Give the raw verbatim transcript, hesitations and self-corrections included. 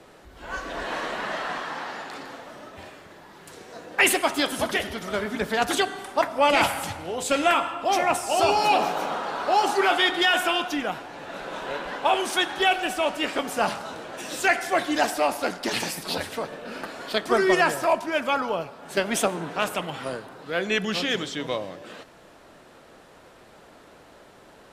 Allez, c'est parti. Attention, okay. Vous l'avez vu l'effet. Attention. Hop, voilà. Yes. Oh, celle-là. Oh, je la sens. Oh, oh, vous l'avez bien senti, là. Oh, vous faites bien de les sentir comme ça. Chaque fois qu'il la sent, c'est une catastrophe. Chaque fois. Chaque fois plus il la sent, plus elle va loin. Service à vous. Ah, c'est à moi. Ouais. Vous avez le nez bouché, okay. Monsieur Bord.